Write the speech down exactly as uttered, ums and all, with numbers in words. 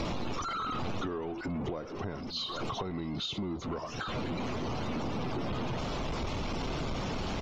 Girl in black pants, climbing smooth rock.